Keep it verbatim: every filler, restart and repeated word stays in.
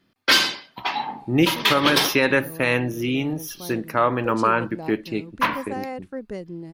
Nicht-kommerzielle Fanzines sind kaum in normalen Bibliotheken zu finden.